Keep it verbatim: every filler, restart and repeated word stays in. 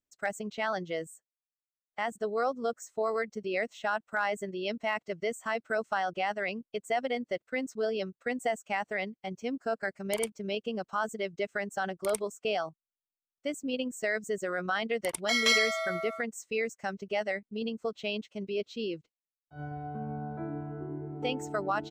Pressing challenges. As the world looks forward to the Earthshot Prize and the impact of this high-profile gathering, it's evident that Prince William, Princess Catherine, and Tim Cook are committed to making a positive difference on a global scale. This meeting serves as a reminder that when leaders from different spheres come together, meaningful change can be achieved. Thanks for watching.